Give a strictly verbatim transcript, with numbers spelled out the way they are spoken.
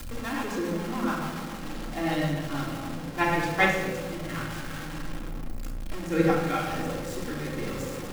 not just in half, and um, not just prices in half. And so we talked about that as like super good deals.